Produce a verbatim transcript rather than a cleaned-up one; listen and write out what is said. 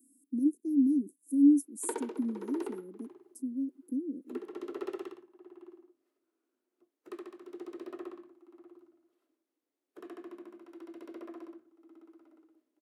Month by month, things were stepping livelier, but to what goal?